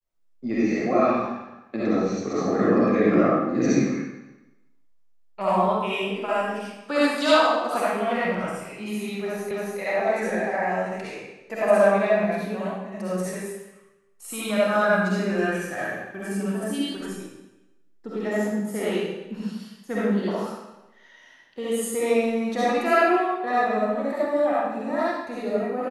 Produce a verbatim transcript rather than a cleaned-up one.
Y yo dije, wow. Entonces, pues compré una batería nueva y así fue. Oh, ok, qué padre. Pues yo, o sea, como no le conoce, y sí, pues, pues era para que estuviera cagado de que te pasara muy bien, me imagino. Entonces, sí, ya no da mucha ayuda a descarga. Pero si no fue así, pues sí, tu pila se, se, se murió. Este, yo a mi carro, la verdad, no le cambié la pila, que yo recuerdo.